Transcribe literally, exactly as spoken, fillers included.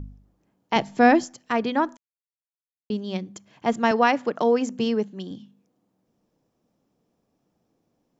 At first I did not think it convenient, as my wife would always be with me.